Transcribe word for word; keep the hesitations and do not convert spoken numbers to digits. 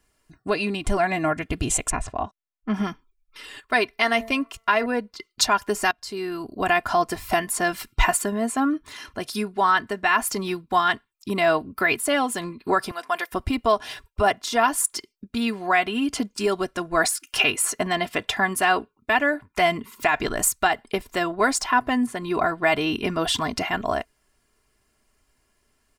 what you need to learn in order to be successful. Mm-hmm. Right. And I think I would chalk this up to what I call defensive pessimism. Like you want the best and you want, you know, great sales and working with wonderful people, but just be ready to deal with the worst case. And then if it turns out better, then fabulous. But if the worst happens, then you are ready emotionally to handle it.